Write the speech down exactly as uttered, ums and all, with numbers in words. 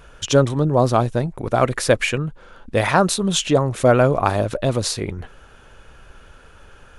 This gentleman was, I think, without exception, the handsomest young fellow I have ever seen.